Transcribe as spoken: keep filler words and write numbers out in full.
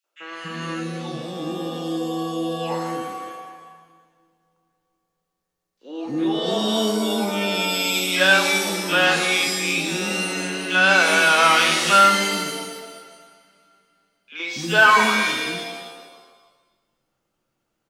وجوه يومئذ ناعمة لسعيها